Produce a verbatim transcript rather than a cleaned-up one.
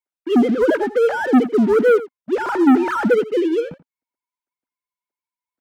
இந்த நூலகத்தை ஆரம்பிக்கும் போது யாருமே ஆதரிக்கலையே.